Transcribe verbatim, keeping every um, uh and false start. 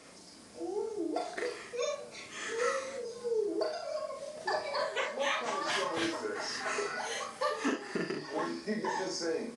What did you just say?